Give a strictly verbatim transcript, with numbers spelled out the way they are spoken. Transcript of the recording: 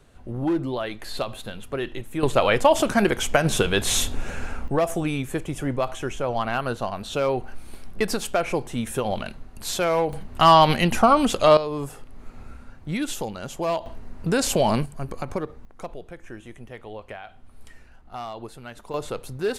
wood-like substance, but it, it feels that way. It's also kind of expensive. It's roughly fifty-three bucks or so on Amazon, so it's a specialty filament. So um, in terms of usefulness, well, this one, I, I put a couple of pictures you can take a look at uh, with some nice close-ups. This